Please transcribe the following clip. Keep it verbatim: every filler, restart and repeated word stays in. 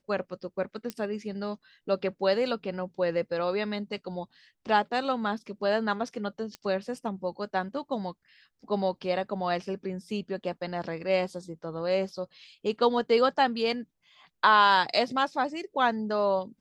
cuerpo, tu cuerpo te está diciendo lo que puede y lo que no puede, pero obviamente como trata lo más que puedas, nada más que no te esfuerces tampoco tanto como, como quiera, como es el principio, que apenas regresas y todo eso. Y como te digo también, uh, es más fácil cuando